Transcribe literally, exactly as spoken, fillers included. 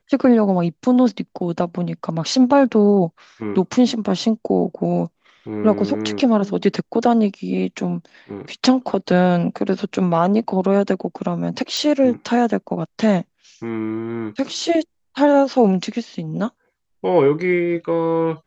찍으려고 막 이쁜 옷 입고 오다 보니까 막 신발도 음, 높은 신발 신고 오고 그래갖고 음, 솔직히 말해서 어디 데리고 다니기 좀 음, 귀찮거든. 그래서 좀 많이 걸어야 되고 그러면 택시를 음, 타야 될 것 같아. 음. 택시 타서 움직일 수 있나? 어, 여기가